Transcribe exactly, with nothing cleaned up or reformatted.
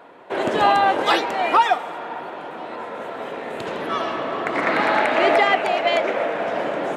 Good job, David. Higher. Good job, David.